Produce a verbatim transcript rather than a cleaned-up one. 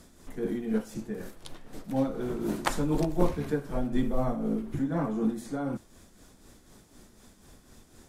universitaire. Moi, euh, ça nous renvoie peut-être à un débat euh, plus large en islam.